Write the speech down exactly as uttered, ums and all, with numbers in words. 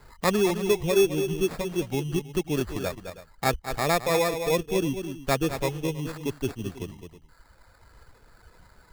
আমি অন্য ঘরের রোগীদের সঙ্গে বন্ধুত্ব করেছিলাম আর ছাড়া পাওয়ার পরপরই তাদের সঙ্গ মিস করতে শুরু করি।